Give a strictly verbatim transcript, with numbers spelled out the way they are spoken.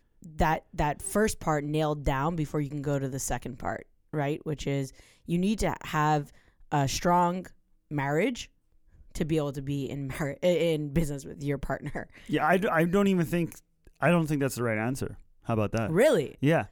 that that first part nailed down before you can go to the second part, right? Which is you need to have a strong marriage to be able to be in mar- in business with your partner. Yeah, I, I don't even think, I don't think that's the right answer. How about that? Really? Yeah.